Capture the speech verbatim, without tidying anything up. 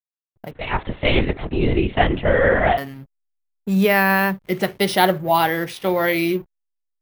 Like, they have to stay in the community center, and... Yeah. It's a fish out of water story.